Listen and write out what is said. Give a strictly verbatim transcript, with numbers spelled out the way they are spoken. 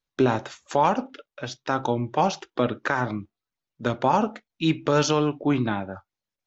Plat fort està compost per carn de porc i pèsol cuinada.